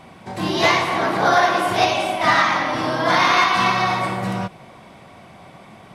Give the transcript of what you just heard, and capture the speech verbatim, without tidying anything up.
Fiat forty-six.